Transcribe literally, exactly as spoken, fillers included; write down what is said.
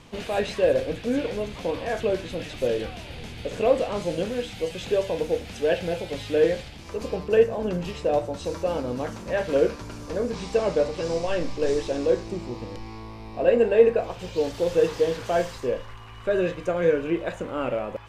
vijf sterren. En puur omdat het gewoon erg leuk is om te spelen. Het grote aantal nummers, dat verschilt van bijvoorbeeld thrash metal van Slayer, tot een compleet andere muziekstijl van Santana, maakt het erg leuk. En ook de guitar battles en online players zijn leuke toevoegingen. Alleen de lelijke achtergrond kost deze game zijn vijftig ster. Verder is Guitar Hero drie echt een aanrader.